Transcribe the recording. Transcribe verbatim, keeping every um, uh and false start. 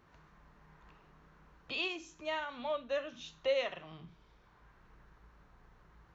песня morgenshtern